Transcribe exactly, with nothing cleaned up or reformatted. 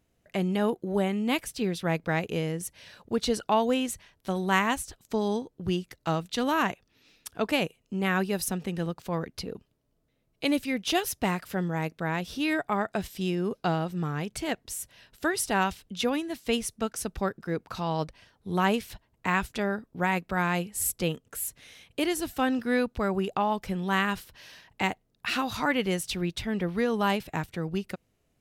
and note when next year's RAGBRAI is, which is always the last full week of July. Okay, now you have something to look forward to. And if you're just back from RAGBRAI, here are a few of my tips. First off, join the Facebook support group called Life After RAGBRAI Stinks. It is a fun group where we all can laugh at how hard it is to return to real life after a week of